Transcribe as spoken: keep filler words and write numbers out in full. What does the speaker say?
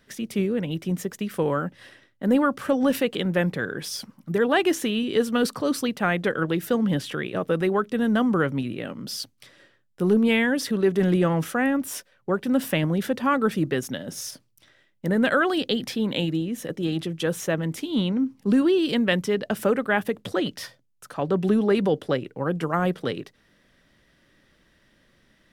sixty-two and eighteen sixty-four, and they were prolific inventors. Their legacy is most closely tied to early film history, although they worked in a number of mediums. The Lumières, who lived in Lyon, France, worked in the family photography business. And in the early eighteen eighties, at the age of just seventeen, Louis invented a photographic plate. It's called a blue label plate or a dry plate.